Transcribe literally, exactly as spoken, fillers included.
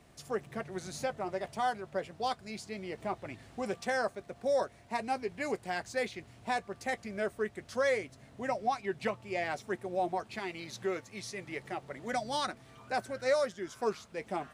This freaking country was a Decepticon. They got tired of the Depression, blocking the East India Company with a tariff at the port. Had nothing to do with taxation, had protecting their freaking trades. We don't want your junky ass freaking Walmart Chinese goods, East India Company. We don't want them. That's what they always do, is first they come